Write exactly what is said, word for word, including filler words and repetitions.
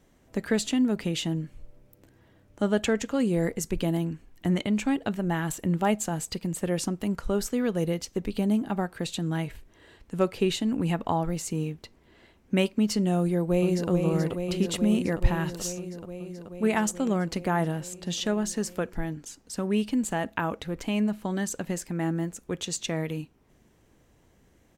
The Christian Vocation. The liturgical year is beginning, and the introit of the Mass invites us to consider something closely related to the beginning of our Christian life, the vocation we have all received. Make me to know your ways, O Lord. Teach me your paths. We ask the Lord to guide us, to show us his footprints, so we can set out to attain the fullness of his commandments, which is charity.